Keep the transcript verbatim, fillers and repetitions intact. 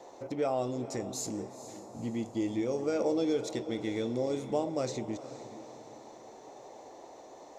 bir anın temsili gibi geliyor ve ona göre tüketmek gerekiyor. Noise bambaşka bir